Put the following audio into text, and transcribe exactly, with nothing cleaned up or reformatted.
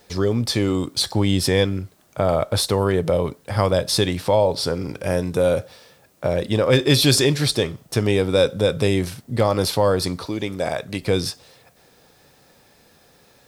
room to squeeze in uh, a story about how that city falls. And, and uh, uh, you know, it, it's just interesting to me of that, that they've gone as far as including that, because